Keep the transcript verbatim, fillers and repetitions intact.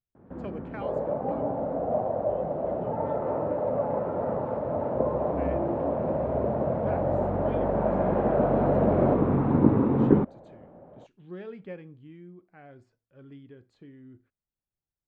until the cows come home. And that's really what it's shelter to. Just really getting you as a leader to